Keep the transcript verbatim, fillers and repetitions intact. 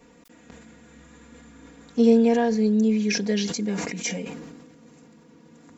я ни разу не вижу даже тебя включай